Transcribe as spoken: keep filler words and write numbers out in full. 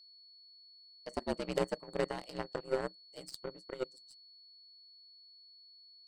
Esta creatividad se concreta en la actualidad en sus propios proyectos musicales.